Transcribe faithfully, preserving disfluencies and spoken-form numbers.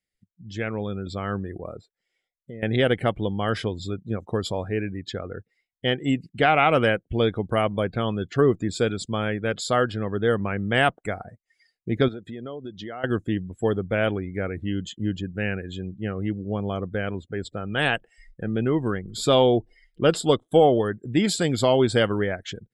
general in his army was. And he had a couple of marshals that, you know, of course, all hated each other. And he got out of that political problem by telling the truth. He said, it's my, that sergeant over there, my map guy. Because if you know the geography before the battle, you got a huge, huge advantage. And, you know, he won a lot of battles based on that and maneuvering. So let's look forward. These things always have a reaction.